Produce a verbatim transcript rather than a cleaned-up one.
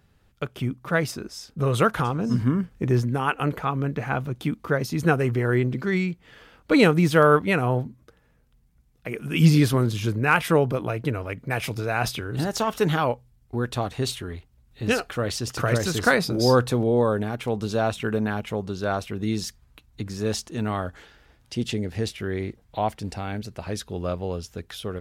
acute crisis. Those are common. Mm-hmm. It is not uncommon to have acute crises. Now, they vary in degree, but, you know, these are, you know, I, the easiest ones are just natural, but like, you know, like natural disasters. And that's often how we're taught history. Is yeah. crisis to crisis, crisis, crisis, war to war, natural disaster to natural disaster. These exist in our teaching of history oftentimes at the high school level as the sort of